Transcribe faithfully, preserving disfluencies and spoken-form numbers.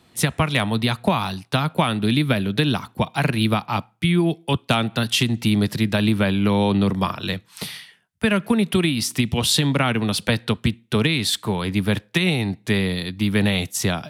se parliamo di acqua alta, quando il livello dell'acqua arriva a più ottanta centimetri dal livello normale. Per alcuni turisti può sembrare un aspetto pittoresco e divertente di Venezia,